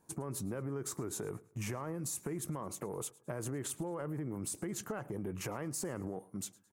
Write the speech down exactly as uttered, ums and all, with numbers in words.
this month's Nebula exclusive, Giant Space Monsters, as we explore everything from space kraken to giant sandworms.